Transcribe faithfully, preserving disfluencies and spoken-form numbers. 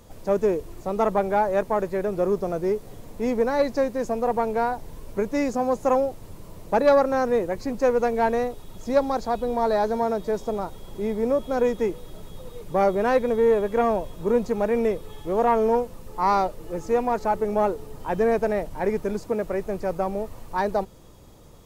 చవితి సందర్భంగా ఏర్పాటు చేయడం జరుగుతున్నది। ఈ వినాయక చవితి సందర్భంగా ప్రతి సంవత్సరం పర్యావరణాన్ని రక్షించే విధంగానే సిఎంఆర్ షాపింగ్ మాల్ యాజమాన్యం చేస్తున్న ఈ వినూత్న రీతి వినాయకుని విగ్రహం గురించి మరిన్ని వివరాలను ఆ సిఎంఆర్ షాపింగ్ మాల్ అధినేతనే అడిగి తెలుసుకునే ప్రయత్నం చేద్దాము। ఆయనతో